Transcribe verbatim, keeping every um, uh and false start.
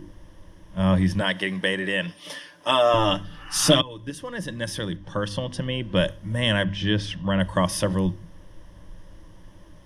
Oh, he's not getting baited in. Uh, so this one isn't necessarily personal to me, but man, I've just run across several